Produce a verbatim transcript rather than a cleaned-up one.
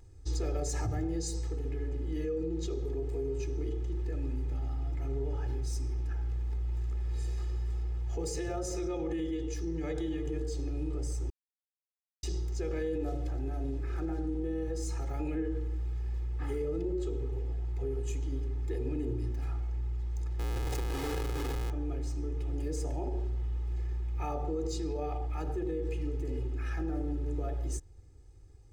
자가 사랑의 스토리를 예언적으로 보여주고 있기 때문이다 라고 하였습니다. 호세아서가 우리에게 중요하게 여겨지는 것은 십자가에 나타난 하나님의 사랑을 예언적으로 보여주기 때문입니다. 한 말씀을 통해서 아버지와 아들에 비유된 하나님과